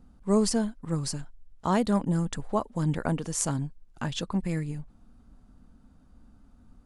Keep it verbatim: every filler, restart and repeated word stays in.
Rosa, Rosa, I don't know to what wonder under the sun I shall compare you.